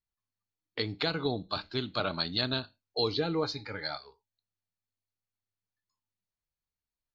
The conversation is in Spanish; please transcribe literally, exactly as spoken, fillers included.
¿Encargo un pastel para mañana o ya lo has encargado?